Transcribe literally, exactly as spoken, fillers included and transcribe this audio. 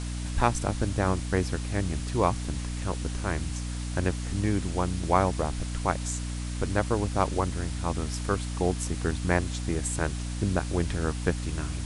passed up and down Fraser Canyon too often to count the times, and have canoed one wild rapid twice, but never without wondering how those first gold seekers managed the ascent in that winter of fifty-nine.